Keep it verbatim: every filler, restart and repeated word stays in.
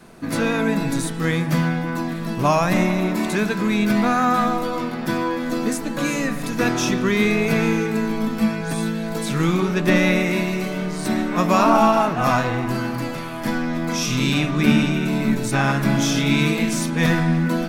Enter into spring, life to the green bough is the gift that she brings through the days of our life. She weaves and she spins.